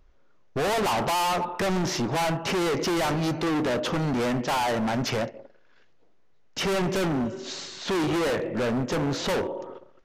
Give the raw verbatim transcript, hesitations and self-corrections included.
我老爸更喜欢贴这样一对的春联在门前：天正岁月人正寿，